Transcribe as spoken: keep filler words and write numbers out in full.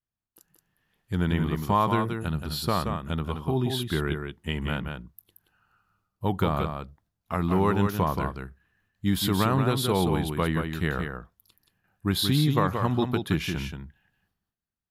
In the name of the Father, and of the Son, and of the Holy Spirit. Amen. O God, our Lord and Father, you surround us always by your care. Receive our humble petition,